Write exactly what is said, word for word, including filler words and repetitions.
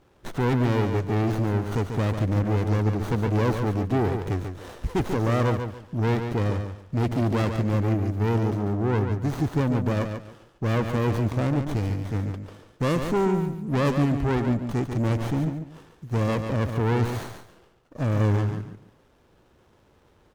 extraordinary that there is no such documentary. I'd love it if somebody else were to do it, because it's a lot of work uh, making a documentary with very little reward. But this is a film about wildfires and climate change, and that's a rather important uh, connection, that our forests are